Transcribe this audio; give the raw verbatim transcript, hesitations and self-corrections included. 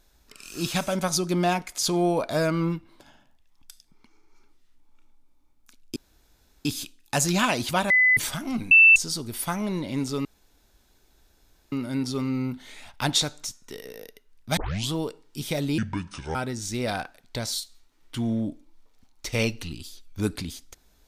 ich habe einfach so gemerkt, so, ähm, ich, also ja, ich war da gefangen, das ist so gefangen in so ein, in so ein, anstatt, äh, so, ich erlebe gerade sehr, dass du täglich, wirklich